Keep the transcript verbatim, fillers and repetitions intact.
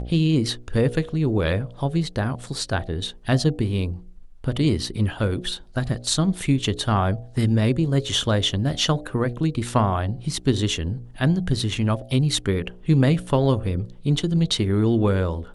He is perfectly aware of his doubtful status as a being, but is in hopes that at some future time there may be legislation that shall correctly define his position and the position of any spirit who may follow him into the material world.